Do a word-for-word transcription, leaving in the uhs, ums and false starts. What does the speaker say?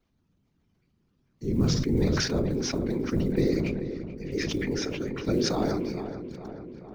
He must be mixed up in something pretty big if he's keeping such a close eye on you.